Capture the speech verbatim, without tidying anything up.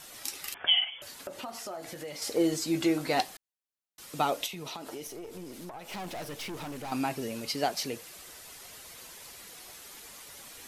The plus side to this is you do get about two hundred. It's, it, I count it as a two hundred round magazine, which is actually